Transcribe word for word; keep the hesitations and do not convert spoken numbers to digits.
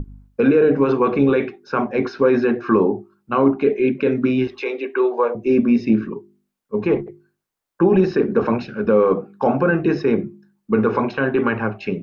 Earlier it was working like some X Y Z flow. Now it can, it can be changed to A B C flow. Okay, tool is same, the function, the component is same, but the functionality might have changed.